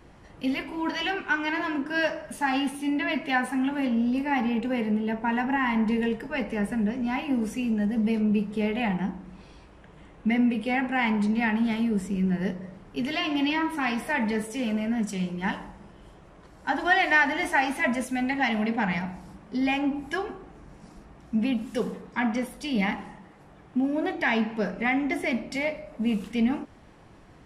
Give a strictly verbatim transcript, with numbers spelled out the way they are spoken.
ഇതിൽ കൂടുതലും അങ്ങനെ നമുക്ക് സൈസിന്റെ വ്യത്യാസങ്ങൾ വലിയ കാര്യമായിട്ട് വരുന്നില്ല. പല ബ്രാൻഡുകൾക്ക് വ്യത്യാസമുണ്ട്. ഞാൻ യൂസ് ചെയ്യുന്നത് ബെംബിക്കയുടെയാണ്. ബെംബിക്കയുടെ ബ്രാൻഡിന്റെയാണ് ഞാൻ യൂസ് ചെയ്യുന്നത്. ഇതിലെങ്ങനെയാ സൈസ് അഡ്ജസ്റ്റ് ചെയ്യുന്നതെന്ന് വെച്ച് കഴിഞ്ഞാൽ, അതുപോലെ തന്നെ അതിൽ സൈസ് അഡ്ജസ്റ്റ്മെന്റിന്റെ കാര്യം കൂടി പറയാം. ലെങ്ത്തും വിഡ്ത്തും അഡ്ജസ്റ്റ് ചെയ്യാൻ മൂന്ന് ടൈപ്പ്, രണ്ട് സെറ്റ് വിഡ്ത്തിനും